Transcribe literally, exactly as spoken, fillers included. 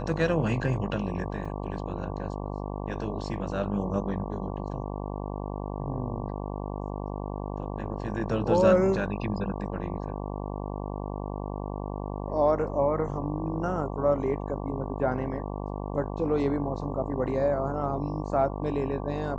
मैं तो कह रहा हूँ वहीं कहीं होटल ले लेते हैं पुलिस बाजार के आसपास, या तो उसी बाजार में होगा कोई ना कोई होटल तो हम्म, तो अपने को फिर इधर उधर जा, और जाने की भी जरूरत नहीं पड़ेगी फिर। और और हम ना थोड़ा लेट कर दिए मतलब जाने में, बट चलो ये भी मौसम काफी बढ़िया है, और ना हम साथ में ले लेते हैं